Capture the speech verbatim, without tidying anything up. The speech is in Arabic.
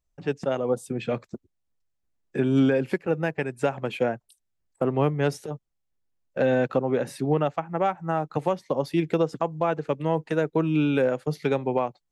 عشان سهلة بس مش أكتر. ال- الفكرة إنها كانت زحمة شوية. فالمهم يا اسطى، آه كانوا بيقسمونا، فاحنا بقى احنا كفصل أصيل كده أصحاب بعض، فبنقعد كده كل فصل جنب بعض.